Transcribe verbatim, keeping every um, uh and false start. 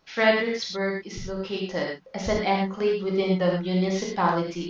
Fredericksburg is located as an enclave within the municipality